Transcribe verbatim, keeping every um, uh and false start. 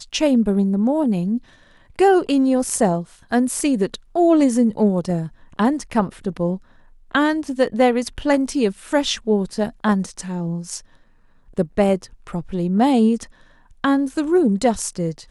chamber in the morning, go in yourself and see that all is in order and comfortable, and that there is plenty of fresh water and towels, the bed properly made, and the room dusted.